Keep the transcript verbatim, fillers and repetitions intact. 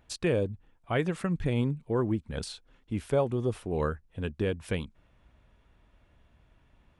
Instead, either from pain or weakness, he fell to the floor in a dead faint.